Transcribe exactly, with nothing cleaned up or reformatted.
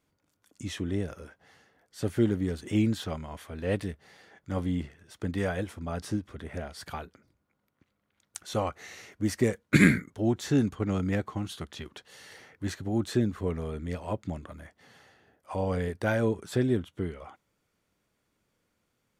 isolerede. Så føler vi os ensomme og forladte, når vi spenderer alt for meget tid på det her skrald. Så vi skal bruge tiden på noget mere konstruktivt. Vi skal bruge tiden på noget mere opmuntrende. Og øh, der er jo selvhjælpsbøger.